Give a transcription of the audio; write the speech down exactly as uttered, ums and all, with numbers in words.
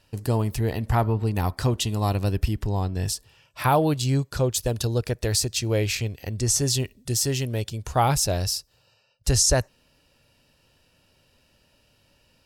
of going through it and probably now coaching a lot of other people on this, how would you coach them to look at their situation and decision decision-making process to set